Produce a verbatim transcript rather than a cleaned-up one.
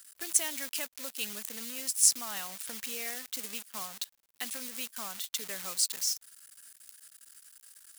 Prince Andrew kept looking with an amused smile from Pierre to the Vicomte, and from the Vicomte to their hostess.